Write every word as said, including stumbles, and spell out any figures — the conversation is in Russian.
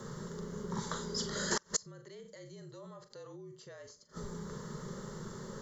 смотреть один дома вторую часть